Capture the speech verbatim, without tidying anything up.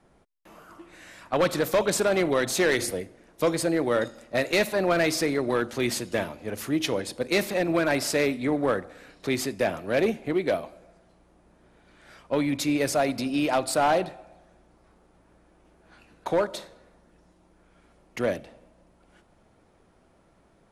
I want you to focus it on your word, seriously. Focus on your word. And if and when I say your word, please sit down. You had a free choice. But if and when I say your word, please sit down. Ready? Here we go. O U T S I D E, outside. Court. Dread.